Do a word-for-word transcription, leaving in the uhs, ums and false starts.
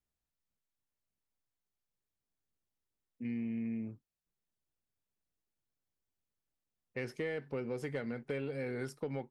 Mm, es que, pues básicamente él, eh, es como